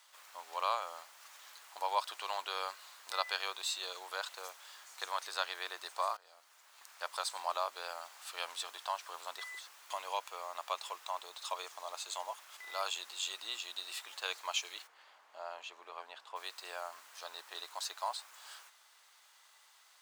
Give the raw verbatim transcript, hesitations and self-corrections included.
Donc voilà, euh, on va voir tout au long de, de la période aussi euh, ouverte euh, quelles vont être les arrivées et les départs. Et, euh, et après à ce moment-là, ben, au fur et à mesure du temps, je pourrais vous en dire plus. En Europe, euh, on n'a pas trop le temps de, de travailler pendant la saison morte. Là, j'ai dit, j'ai eu des difficultés avec ma cheville. Euh, j'ai voulu revenir trop vite et euh, j'en ai payé les conséquences.